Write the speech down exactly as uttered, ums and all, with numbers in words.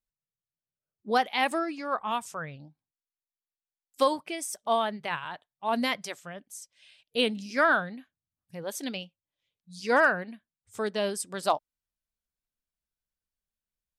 Whatever you're offering, focus on that, on that difference, and yearn, okay, listen to me, yearn for those results.